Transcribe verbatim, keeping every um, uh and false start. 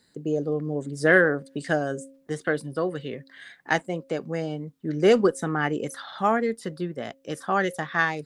to be a little more reserved because this person is over here. I think that when you live with somebody, it's harder to do that. It's harder to hide